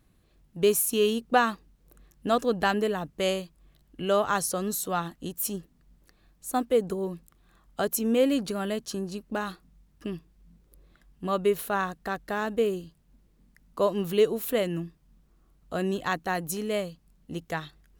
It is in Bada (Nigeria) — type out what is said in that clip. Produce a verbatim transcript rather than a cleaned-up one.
Besie kpa notre dame de la paix lors à son soir iti. San Pedro oti meli jong le chinji kpa hm mo be fa kaka be ko mvle oufle nu oni atadi le lika